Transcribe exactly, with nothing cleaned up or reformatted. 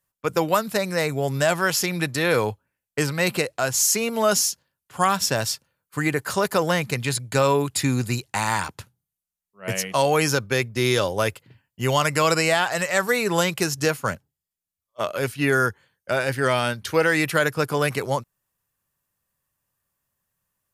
But the one thing they will never seem to do is make it a seamless process for you to click a link and just go to the app. Right. It's always a big deal. Like, you want to go to the app, and every link is different. Uh, if you're uh, if you're on Twitter, you try to click a link, it won't